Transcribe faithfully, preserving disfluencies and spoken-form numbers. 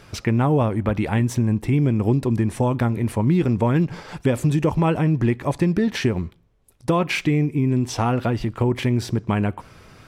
genauer über die einzelnen Themen rund um den Vorgang informieren wollen, werfen Sie doch mal einen Blick auf den Bildschirm. Dort stehen Ihnen zahlreiche Coachings mit meiner